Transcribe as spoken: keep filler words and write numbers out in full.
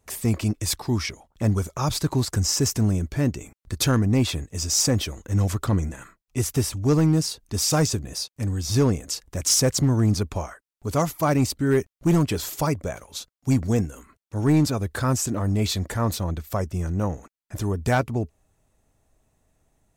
thinking is crucial, and with obstacles consistently impending, determination is essential in overcoming them. It's this willingness, decisiveness, and resilience that sets Marines apart. With our fighting spirit, we don't just fight battles, we win them. Marines are the constant our nation counts on to fight the unknown, and through adaptable